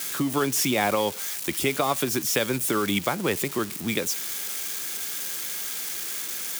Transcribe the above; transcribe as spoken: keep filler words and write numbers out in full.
Vancouver and Seattle. The kickoff is at seven thirty. By the way, I think we're we got